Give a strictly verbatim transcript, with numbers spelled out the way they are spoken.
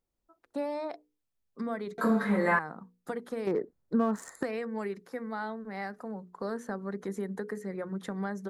que morir congelado, porque no sé, morir quemado me da como cosa, porque siento que sería mucho más